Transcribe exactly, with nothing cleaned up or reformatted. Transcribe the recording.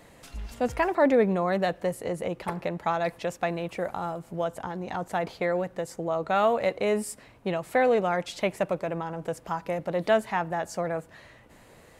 So it's kind of hard to ignore that this is a Kanken product just by nature of what's on the outside here with this logo. It is, you know, fairly large, takes up a good amount of this pocket, but it does have that sort of